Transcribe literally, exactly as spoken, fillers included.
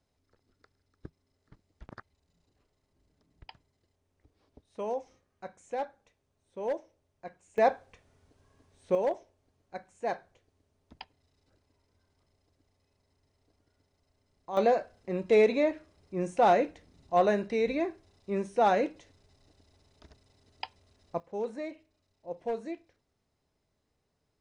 Sof, accept, sof, accept, sof, accept. Alle interior, inside, alle interior, inside. Opposite, opposite.